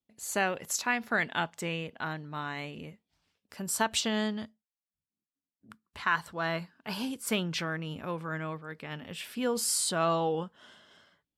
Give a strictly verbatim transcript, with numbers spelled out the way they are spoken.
So it's time for an update on my conception pathway. I hate saying journey over and over again. It feels so